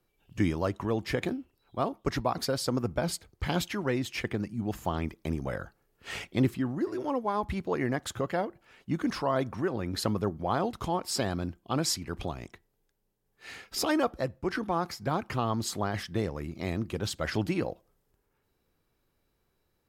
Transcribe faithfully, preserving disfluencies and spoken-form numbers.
Do you like grilled chicken? Well, ButcherBox has some of the best pasture-raised chicken that you will find anywhere. And if you really want to wow people at your next cookout, you can try grilling some of their wild-caught salmon on a cedar plank. Sign up at butcherbox dot com slash daily and get a special deal.